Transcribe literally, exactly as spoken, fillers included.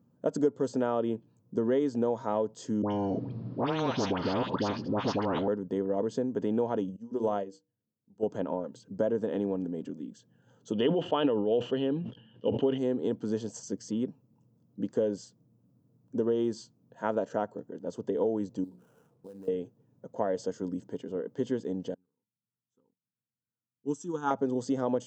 That's a good personality. The Rays know how to, I don't know if the right word with David Robertson, but they know how to utilize bullpen arms better than anyone in the major leagues. So they will find a role for him. They'll put him in positions to succeed because the Rays have that track record. That's what they always do when they acquire such relief pitchers or pitchers in general. So we'll see what happens. We'll see how much